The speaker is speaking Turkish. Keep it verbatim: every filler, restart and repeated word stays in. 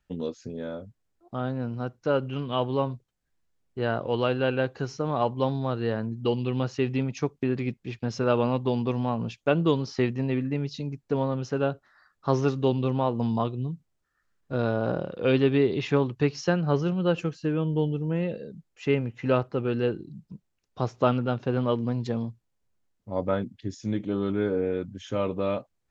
olmasın ya. Aynen. Hatta dün ablam, ya olayla alakası ama ablam var yani. Dondurma sevdiğimi çok bilir, gitmiş mesela bana dondurma almış. Ben de onu sevdiğini bildiğim için gittim ona mesela hazır dondurma aldım, Magnum. Ee, Öyle bir iş oldu. Peki sen hazır mı daha çok seviyorsun dondurmayı? Şey mi, külahta böyle pastaneden falan alınınca mı? Ama ben kesinlikle böyle e, dışarıda